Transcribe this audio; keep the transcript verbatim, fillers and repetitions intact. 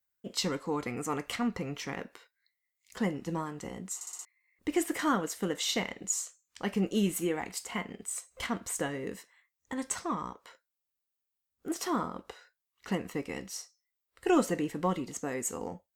nature recordings on a camping trip, Clint demanded. Because the car was full of shit, like an easy erect tent, camp stove, and a tarp. The tarp, Clint figured, could also be for body disposal,